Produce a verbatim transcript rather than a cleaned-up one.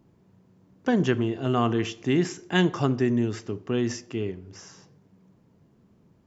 Benjamin acknowledges this and continues to play games.